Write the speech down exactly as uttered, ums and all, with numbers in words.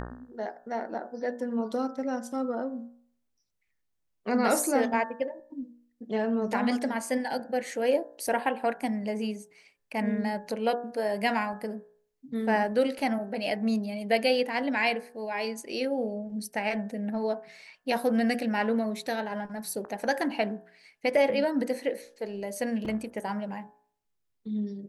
لا لا لا، بجد الموضوع طلع صعب قوي. انا بس اصلا بعد كده يعني الموضوع اتعاملت مع متعب. سن اكبر شوية، بصراحة الحوار كان لذيذ. مم. كان طلاب جامعة وكده، مم. فدول كانوا بني ادمين، يعني ده جاي يتعلم عارف هو عايز ايه ومستعد ان هو ياخد منك المعلومة ويشتغل على نفسه وبتاع، فده كان حلو. فهي تقريبا بتفرق في السن اللي انتي بتتعاملي معاه. مم.